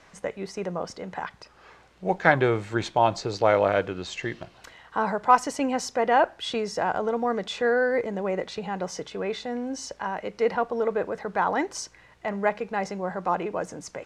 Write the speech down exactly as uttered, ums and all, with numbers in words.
that you see the most impact. What kind of response has Lila had to this treatment? Uh, her processing has sped up. She's uh, a little more mature in the way that she handles situations. Uh, it did help a little bit with her balance and recognizing where her body was in space.